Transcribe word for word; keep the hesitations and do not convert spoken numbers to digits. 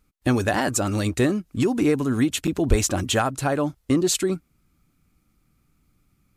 And with ads on LinkedIn, you'll be able to reach people based on job title, industry,